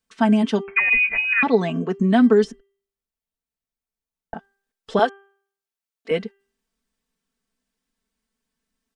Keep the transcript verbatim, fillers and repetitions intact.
financial modeling with numbers plus did